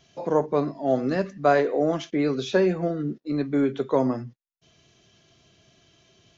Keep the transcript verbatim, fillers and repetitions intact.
Oproppen om net by oanspielde seehûnen yn 'e buert te kommen.